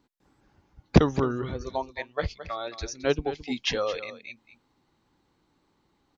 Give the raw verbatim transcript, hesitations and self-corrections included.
Karoo has long been recognized as a notable feature in England.